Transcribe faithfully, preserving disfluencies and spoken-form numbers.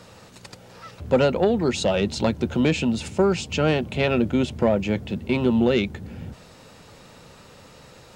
But at older sites, like the Commission's first giant Canada Goose project at Ingham Lake,